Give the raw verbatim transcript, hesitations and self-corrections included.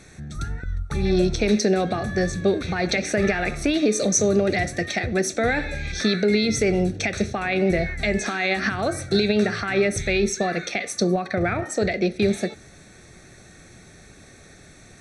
We came to know about this book by Jackson Galaxy. He's also known as the Cat Whisperer. He believes in catifying the entire house, leaving the higher space for the cats to walk around so that they feel secure.